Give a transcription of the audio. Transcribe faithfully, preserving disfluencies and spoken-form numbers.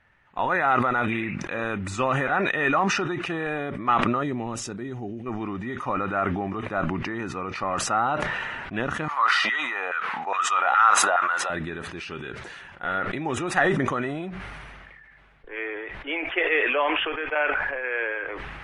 آقای اروند ظاهراً اعلام شده که مبنای محاسبه حقوق ورودی کالا در گمرک در بودجه هزار و چهارصد نرخ حاشیه بازار ارز در نظر گرفته شده. این موضوع تایید می‌کنی؟ این که اعلام شده در